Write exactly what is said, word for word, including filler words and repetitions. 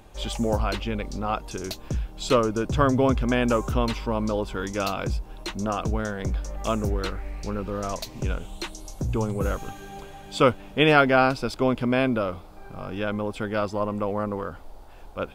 It's just more hygienic not to. So the term going commando comes from military guys not wearing underwear when they're out, you know, doing whatever. So anyhow, guys, that's going commando. Uh, yeah, military guys, a lot of them don't wear underwear. But